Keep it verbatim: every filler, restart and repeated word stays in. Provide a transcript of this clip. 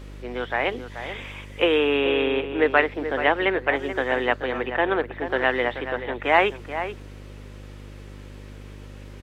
de Israel. Eh, me parece intolerable, me parece intolerable el apoyo americano, me parece intolerable la situación que hay.